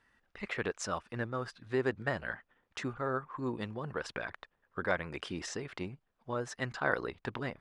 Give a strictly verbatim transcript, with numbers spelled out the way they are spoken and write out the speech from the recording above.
pictured itself in a most vivid manner to her who, in one respect, regarding the key's safety, was entirely to blame.